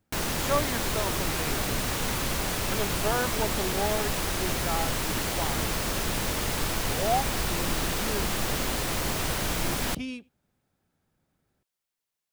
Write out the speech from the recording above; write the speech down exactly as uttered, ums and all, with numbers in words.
Show yourself amazing and observe what the Lord your God requires. Walk in purity and keep